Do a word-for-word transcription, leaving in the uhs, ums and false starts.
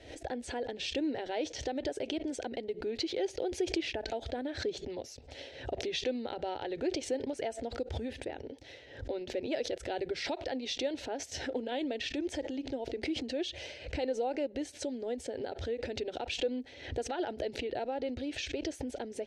Anzahl an Stimmen erreicht, damit das Ergebnis am Ende gültig ist und sich die Stadt auch danach richten muss. Ob die Stimmen aber alle gültig sind, muss erst noch geprüft werden. Und wenn ihr euch jetzt gerade geschockt an die Stirn fasst, oh nein, mein Stimmzettel liegt noch auf dem Küchentisch, keine Sorge, bis zum neunzehnten April könnt ihr noch abstimmen. Das Wahlamt empfiehlt aber, den Brief spätestens am